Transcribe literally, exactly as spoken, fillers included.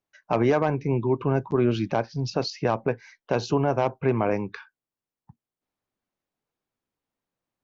Havia mantingut una curiositat insaciable des d'una edat primerenca.